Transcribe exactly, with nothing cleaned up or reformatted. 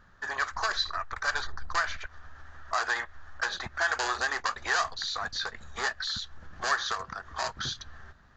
You think, of course not, but that isn't the question. Are they as dependable as anybody else? I'd say yes, more so than most.